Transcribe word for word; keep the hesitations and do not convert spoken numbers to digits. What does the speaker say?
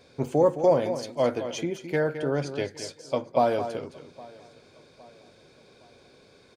The four points are the chief characteristics of Biotope.